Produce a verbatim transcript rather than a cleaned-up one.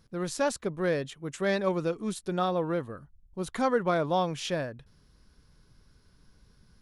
The Raseca Bridge, which ran over the Ust'Nala River, was covered by a long shed.